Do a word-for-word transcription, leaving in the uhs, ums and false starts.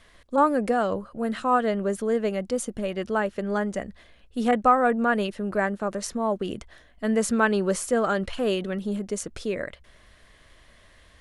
Long ago, when Hawdon was living a dissipated life in London, he had borrowed money from Grandfather Smallweed, and this money was still unpaid when he had disappeared.